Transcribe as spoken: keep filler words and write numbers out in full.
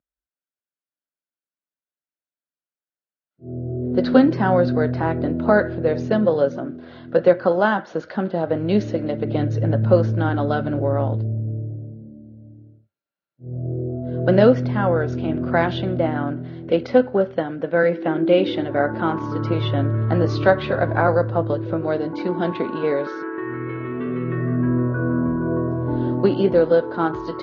The Twin Towers were attacked in part for their symbolism, but their collapse has come to have a new significance in the post nine eleven world. When those towers came crashing down, they took with them the very foundation of our Constitution and the structure of our republic for more than two hundred years. We either live constitutionally